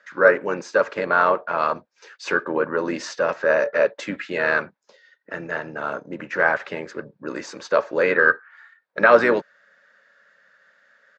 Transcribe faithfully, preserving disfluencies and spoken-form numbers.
right when stuff came out. Um, Circa would release stuff at, at two p.m. and then uh, maybe DraftKings would release some stuff later. And I was able